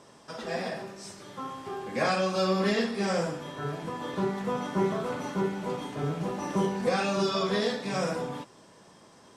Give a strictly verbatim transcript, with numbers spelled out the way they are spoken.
I got a loaded gun. Got a loaded gun.